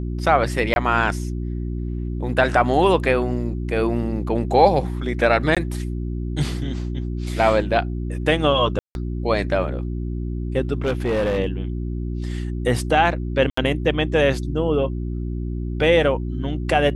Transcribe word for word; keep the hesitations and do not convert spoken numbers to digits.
¿sabes? Sería más un tartamudo que un, que un, que un cojo, literalmente. La verdad. Tengo otra. Cuéntamelo. ¿Qué tú prefieres, Elvin? Estar permanentemente desnudo, pero nunca